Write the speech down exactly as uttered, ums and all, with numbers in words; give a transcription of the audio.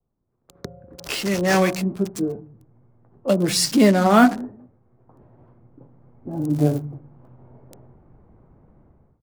Okay, now we can put the other skin on. And, uh,